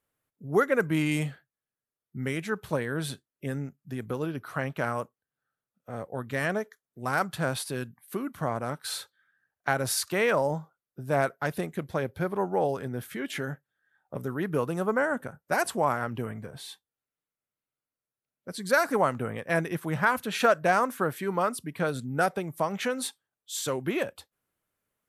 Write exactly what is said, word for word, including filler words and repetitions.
we're going to be major players in the ability to crank out uh, organic, lab-tested food products at a scale that I think could play a pivotal role in the future of the rebuilding of America. That's why I'm doing this. That's exactly why I'm doing it. And if we have to shut down for a few months because nothing functions, so be it.